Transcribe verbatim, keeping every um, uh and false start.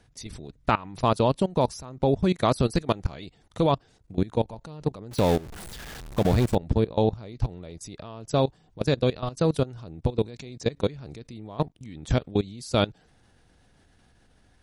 似乎淡化咗中國散佈虛假信息嘅問題。佢話每個國家都咁樣做。國務卿蓬佩奧喺同嚟自亞洲或者係對亞洲進行報導嘅記者舉行嘅電話圓桌會議上，